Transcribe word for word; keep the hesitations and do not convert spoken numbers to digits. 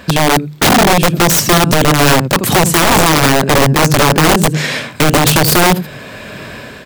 Je, je pense faire de la pop française à la base de la base, des chansons